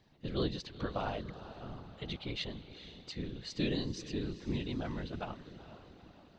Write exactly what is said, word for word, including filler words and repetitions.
is really just to provide uh, education to students, to community members about